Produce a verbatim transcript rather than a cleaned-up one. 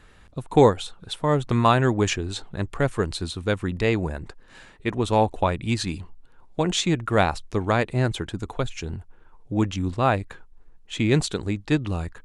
Of course, as far as the minor wishes and preferences of every day went, it was all quite easy. Once she had grasped the right answer to the question, "Would you like?" she instantly did like.